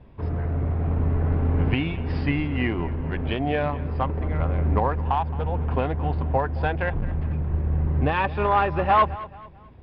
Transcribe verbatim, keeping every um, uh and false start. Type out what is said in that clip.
V C U, Virginia something or other, North Hospital Clinical Support Center. Nationalize the health